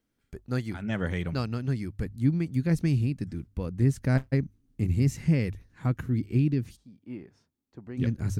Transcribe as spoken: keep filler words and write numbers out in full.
But not you. I never hate him. No, no, no, you. But you may, you guys may hate the dude, but this guy in his head, how creative he is to bring yep. in as